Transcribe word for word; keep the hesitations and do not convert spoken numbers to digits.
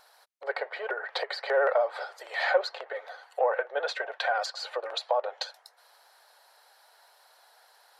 The computer takes care of the housekeeping or administrative tasks for the respondent.